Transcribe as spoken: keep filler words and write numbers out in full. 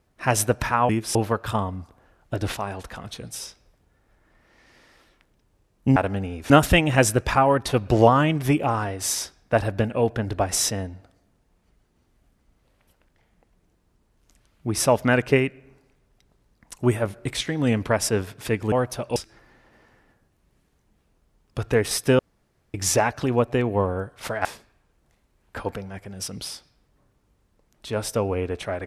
has the power to overcome a defiled conscience. Adam and Eve. Nothing has the power to blind the eyes that have been opened by sin. We self-medicate. We have extremely impressive fig leaves to open, but they're still exactly what they were for coping mechanisms. Just a way to try to